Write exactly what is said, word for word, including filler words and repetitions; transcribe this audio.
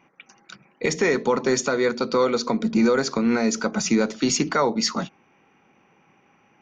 Este deporte está abierto a todos los competidores con una discapacidad física o visual.